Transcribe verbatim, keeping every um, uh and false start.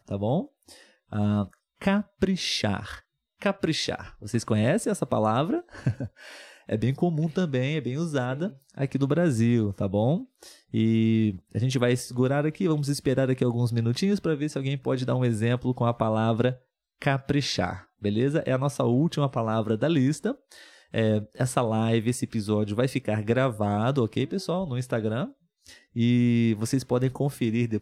tá bom? Uh, caprichar. Caprichar. Vocês conhecem essa palavra? É bem comum também, é bem usada aqui no Brasil, tá bom? E a gente vai segurar aqui, vamos esperar aqui alguns minutinhos para ver se alguém pode dar um exemplo com a palavra caprichar, beleza? É a nossa última palavra da lista. É, essa live, esse episódio vai ficar gravado, ok, pessoal? No Instagram. E vocês podem conferir